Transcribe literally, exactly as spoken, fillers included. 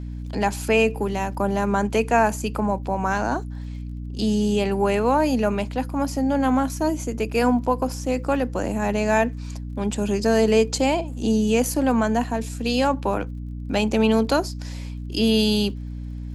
la fécula con la manteca así como pomada y el huevo y lo mezclas como haciendo una masa y si te queda un poco seco le podés agregar un chorrito de leche y eso lo mandas al frío por veinte minutos y